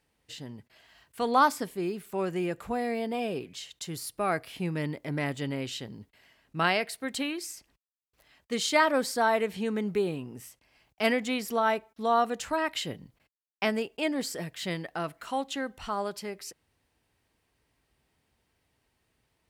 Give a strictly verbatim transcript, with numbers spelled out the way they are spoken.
Philosophy for the Aquarian Age to spark human imagination. My expertise? The shadow side of human beings, energies like law of attraction, and the intersection of culture, politics,